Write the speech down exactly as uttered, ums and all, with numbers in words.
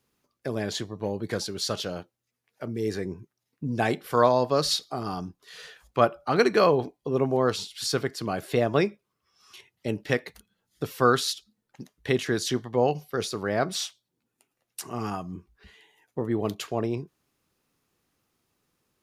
Atlanta Super Bowl because it was such a amazing night for all of us. Um, but I'm going to go a little more specific to my family and pick the first Patriots Super Bowl versus the Rams, um, where we won twenty